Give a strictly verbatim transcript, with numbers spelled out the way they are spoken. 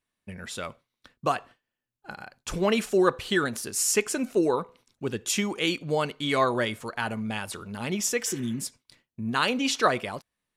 or so. But uh, twenty-four appearances, six and four with a two point eight one E R A for Adam Mazur. ninety-six innings, ninety strikeouts,